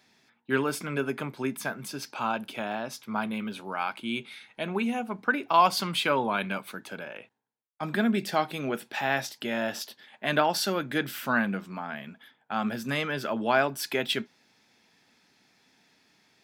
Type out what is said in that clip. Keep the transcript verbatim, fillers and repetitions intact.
You're listening to the Complete Sentences podcast. My name is Rocky, and we have a pretty awesome show lined up for today. I'm going to be talking with past guest and also a good friend of mine. Um, his name is A Wild Sketch of...